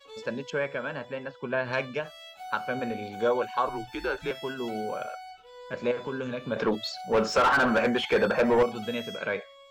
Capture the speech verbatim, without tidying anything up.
استنيت شويه كمان هتلاقي الناس كلها هجه حرفيا من الجو الحر وكده، هتلاقي كله هتلاقي كله هناك متروس. والصراحه انا ما بحبش كده، بحب برضو الدنيا تبقى رايقه.